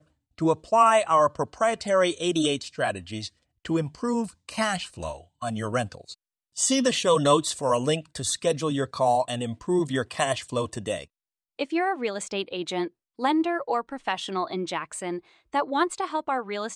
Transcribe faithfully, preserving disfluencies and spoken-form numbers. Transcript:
to apply our proprietary eighty-eight strategies to improve cash flow on your rentals. See the show notes for a link to schedule your call and improve your cash flow today. If you're a real estate agent, lender, or professional in Jackson that wants to help our real estate